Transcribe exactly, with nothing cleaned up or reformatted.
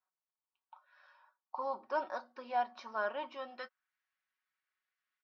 Клубдун ыктыярчылары жөнүндө